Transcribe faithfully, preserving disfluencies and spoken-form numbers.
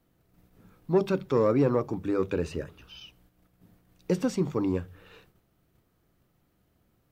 Mozart todavía no ha cumplido trece años. Esta sinfonía